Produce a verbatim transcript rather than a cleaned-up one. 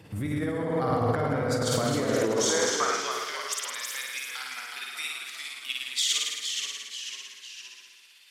Βίντεο από κάμερες ασφαλείας του ΟΣΕ παραδόθηκε στον εφέντη ανακριτή.